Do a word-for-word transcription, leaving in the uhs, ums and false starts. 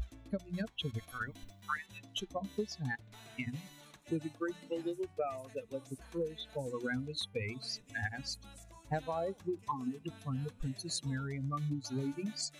Coming up to the group, Brandon took off his hat and, with a grateful little bow that let the curls fall around his face, asked, "Have I the honor to find the Princess Mary among these ladies?"